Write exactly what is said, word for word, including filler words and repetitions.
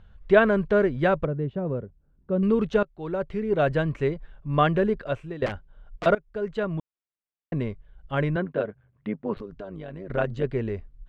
त्यानंतर या प्रदेशावर कन्नूरच्या कोलाथिरी राजांचे मांडलिक असलेल्या अरक्कलच्या मुने आणि नंतर टिपू सुलतान याने राज्य केले.